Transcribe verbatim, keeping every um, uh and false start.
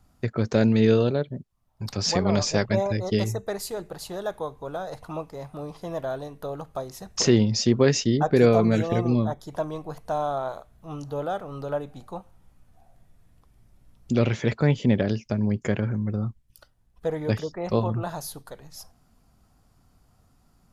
que costaban medio dólar. Entonces uno Bueno, se da e- cuenta de e- e- que ese precio, el precio de la Coca-Cola es como que es muy general en todos los países porque sí, sí, pues sí, aquí pero me refiero también, como aquí también cuesta un dólar, un dólar y pico. los refrescos en general están muy caros, en verdad. Pero yo La creo g- que es por todo. las azúcares.